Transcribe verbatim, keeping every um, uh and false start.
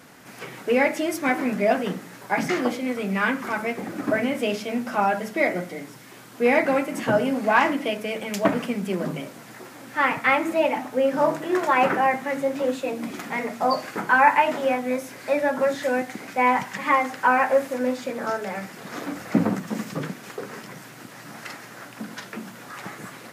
We are Team Smart from Grade L D. Our solution is a non-profit organization called the Spirit Lifters. We are going to tell you why we picked it and what we can do with it. Hi, I'm Zeta. We hope you like our presentation, and oh, our idea this is a brochure that has our information on there.